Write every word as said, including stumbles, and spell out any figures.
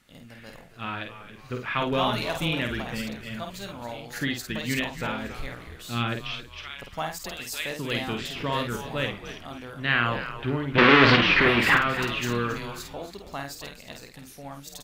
in the middle. Uh, the, how well I'm seeing everything and increase the unit size. Uh, the plastic is fed down those stronger plays. Now, during the losing streak, how does your hold the plastic as it conforms to